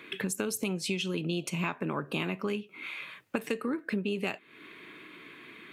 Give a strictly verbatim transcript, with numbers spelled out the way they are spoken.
because those things usually need to happen organically. But the group can be that